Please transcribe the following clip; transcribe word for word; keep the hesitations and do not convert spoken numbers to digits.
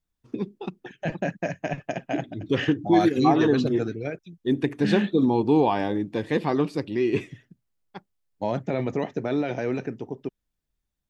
انت قلت ما هو لي يا اكيد يا باشا، انت معلم، دلوقتي. انت اكتشفت الموضوع، يعني انت خايف على نفسك ليه؟ ما هو انت لما تروح تبلغ هيقول لك انتوا كنتوا